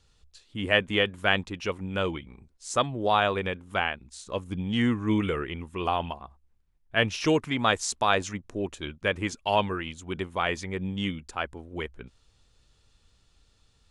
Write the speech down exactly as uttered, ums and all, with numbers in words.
he had the advantage of knowing, some while in advance, of the new ruler in Vlama, and shortly my spies reported that his armories were devising a new type of weapon.